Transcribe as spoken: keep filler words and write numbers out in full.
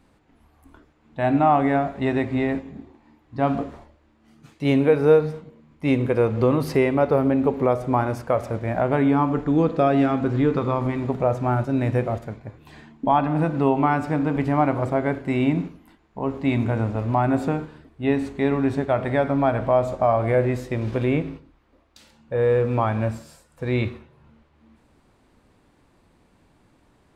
Ten आ गया। ये देखिए जब तीन का रिजल्ट तीन का रिजल्ट दोनों सेम है तो हम इनको प्लस माइनस कर सकते हैं। अगर यहाँ पे टू होता यहाँ पे थ्री होता तो हम इनको प्लस माइनस नहीं थे कर सकते। पाँच में से दो माइनस करते तो पीछे हमारे पास आ गया तीन और तीन का रिजल्ट माइनस ये स्क्वायर रूट इसे काट गया तो हमारे पास आ गया जी सिंपली माइनस थ्री।